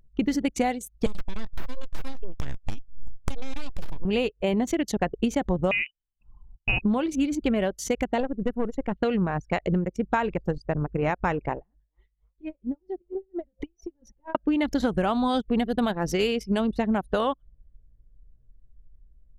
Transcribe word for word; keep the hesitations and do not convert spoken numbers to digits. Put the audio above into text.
Κοιτούσε δεξιά-αριστερά και μου λέει, ε, να σε ρωτήσω κάτι, είσαι από εδώ? Μόλις γύρισε και με ρώτησε, κατάλαβα ότι δεν φορούσε καθόλου μάσκα. Εν τω μεταξύ πάλι και αυτός ήταν μακριά, πάλι καλά. Και νόμιζα ότι δεν με ρωτήσει βασικά πού είναι αυτός ο δρόμος, πού είναι αυτό το μαγαζί, συγγνώμη, ψάχνω αυτό.